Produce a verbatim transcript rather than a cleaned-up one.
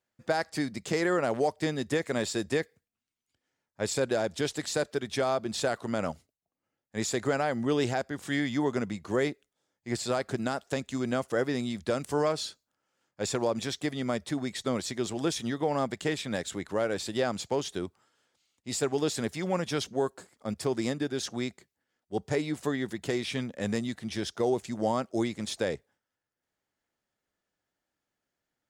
back to Decatur, and I walked in to Dick, and I said, Dick, I said, I've just accepted a job in Sacramento. And he said, Grant, I'm really happy for you. You are going to be great. He says, I could not thank you enough for everything you've done for us. I said, well, I'm just giving you my two weeks' notice. He goes, well, listen, you're going on vacation next week, right? I said, yeah, I'm supposed to. He said, well, listen, if you want to just work until the end of this week, we'll pay you for your vacation, and then you can just go if you want, or you can stay.